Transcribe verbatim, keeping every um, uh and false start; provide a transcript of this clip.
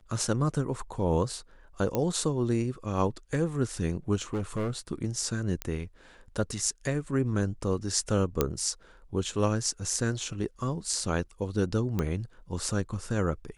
As a matter of course, I also leave out everything which refers to insanity, that is, every mental disturbance which lies essentially outside of the domain of psychotherapy.